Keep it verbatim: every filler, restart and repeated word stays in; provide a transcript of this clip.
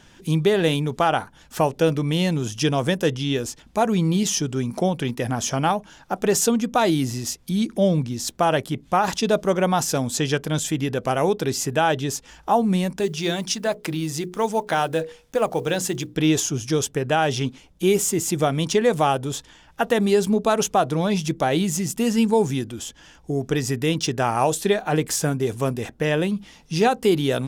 Em Belém, no Pará, faltando menos de noventa dias para o início do encontro internacional, a pressão de países e O N Gs para que parte da programação seja transferida para outras cidades aumenta diante da crise provocada pela cobrança de preços de hospedagem excessivamente elevados, até mesmo para os padrões de países desenvolvidos. O presidente da Áustria, Alexander Van der Bellen, já teria